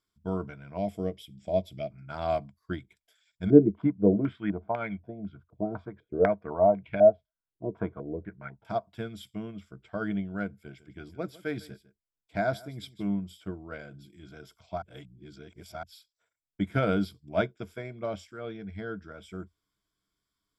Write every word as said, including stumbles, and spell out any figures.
bourbon and offer up some thoughts about Knob Creek. And then to keep the loosely defined themes of classics throughout the Rodcast, I'll take a look at my top ten spoons for targeting redfish, because let's face it, casting spoons to reds is as classic as a because, like the famed Australian hairdresser,